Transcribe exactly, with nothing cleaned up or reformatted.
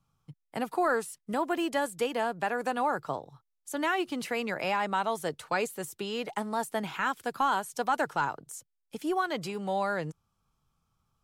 And of course, nobody does data better than Oracle. So now you can train your A I models at twice the speed and less than half the cost of other clouds. If you want to do more and